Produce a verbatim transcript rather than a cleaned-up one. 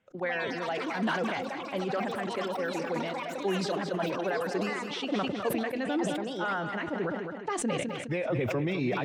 where you're like, I'm not okay, and you don't have time to schedule a therapy appointment, or you don't have the money or whatever. So these, she came up with coping mechanisms, um, and I thought they were fascinating. They, okay, for me, I